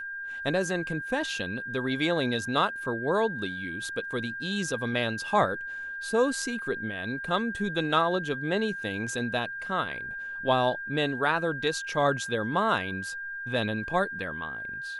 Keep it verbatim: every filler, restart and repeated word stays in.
And as in confession, the revealing is not for worldly use, but for the ease of a man's heart, so secret men come to the knowledge of many things in that kind, while men rather discharge their minds than impart their minds.